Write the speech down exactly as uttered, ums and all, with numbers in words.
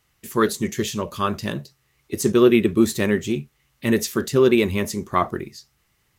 for its nutritional content, its ability to boost energy, and its fertility-enhancing properties.